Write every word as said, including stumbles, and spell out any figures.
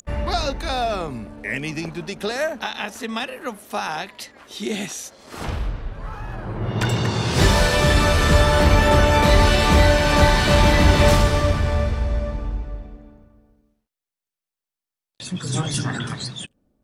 Welcome! Anything to declare? Uh, as a matter of fact, yes.